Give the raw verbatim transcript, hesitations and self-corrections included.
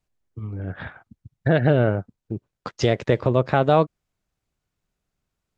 Tinha que ter colocado